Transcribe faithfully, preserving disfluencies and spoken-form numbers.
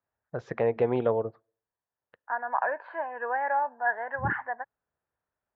بس كانت جميلة برضه. انا ما قريتش روايه رعب غير واحده بس،